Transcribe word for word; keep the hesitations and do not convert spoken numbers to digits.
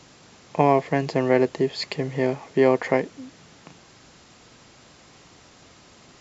All our friends and relatives came here, we all tried.